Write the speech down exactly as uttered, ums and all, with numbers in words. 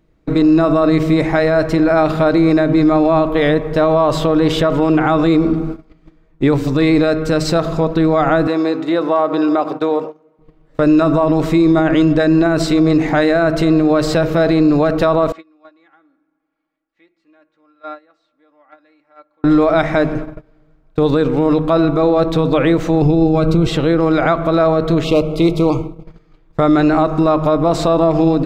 بالنظر في حياة الآخرين بمواقع التواصل شر عظيم يفضي إلى التسخط وعدم الرضا بالمقدور، فالنظر فيما عند الناس من حياة وسفر وترف ونعم فتنة لا يصبر عليها كل أحد، تضر القلب وتضعفه وتشغل العقل وتشتته، فمن أطلق بصره